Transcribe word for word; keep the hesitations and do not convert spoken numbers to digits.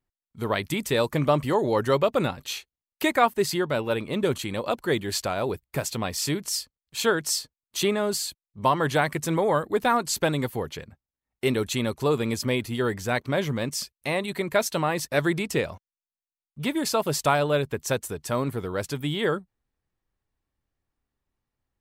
The right detail can bump your wardrobe up a notch. Kick off this year by letting Indochino upgrade your style with customized suits, shirts, chinos, bomber jackets, and more without spending a fortune. Indochino clothing is made to your exact measurements, and you can customize every detail. Give yourself a style edit that sets the tone for the rest of the year.